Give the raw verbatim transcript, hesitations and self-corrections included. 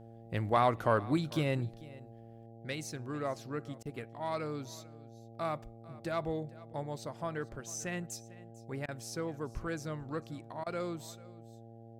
In Wild Card Weekend, Mason Rudolph's rookie ticket autos up double, almost one hundred percent. We have Silver Prism rookie autos